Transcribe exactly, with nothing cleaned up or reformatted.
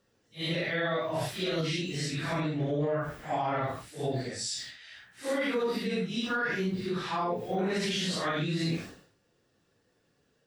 in the era of P L G is becoming more product focused. Before we go to dig deeper into how organizations are using